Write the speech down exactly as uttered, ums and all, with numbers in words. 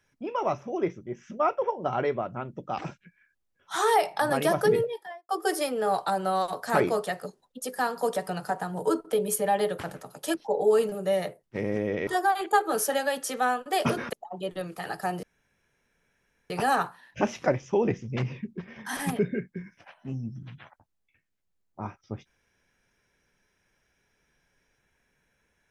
今はそうですね、スマートフォンがあればなんとかはい、あのなります逆にね、ね。外国人の、あの観はい。光客、一観光客の方も打って見せられる方とか結構多いので、おえ互い多分それが一番で、打ってあげるみたいな感じが、ー、確かにそうですね。はい、うん、あ、そし